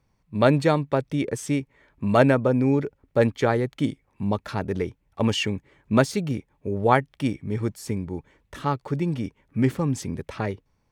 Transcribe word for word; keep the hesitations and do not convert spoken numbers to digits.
ꯃꯟꯖꯝꯄꯠꯇꯤ ꯑꯁꯤ ꯃꯟꯅꯕꯅꯨꯔ ꯄꯟꯆꯥꯌꯠꯀꯤ ꯃꯈꯥꯗ ꯂꯩ ꯑꯃꯁꯨꯡ ꯃꯁꯤꯒꯤ ꯋꯥꯔꯗꯀꯤ ꯃꯤꯍꯨꯠꯁꯤꯡꯕꯨ ꯊꯥ ꯈꯨꯗꯤꯡꯒꯤ ꯃꯤꯐꯝꯁꯤꯡꯗ ꯊꯥꯏ꯫